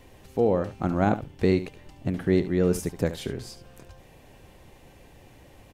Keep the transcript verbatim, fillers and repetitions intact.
four. Unwrap, bake, and create realistic textures.